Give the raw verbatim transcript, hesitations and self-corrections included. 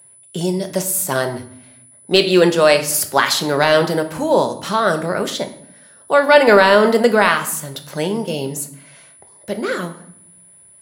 In the sun. Maybe you enjoy splashing around in a pool, pond, or ocean, or running around in the grass and playing games. But now,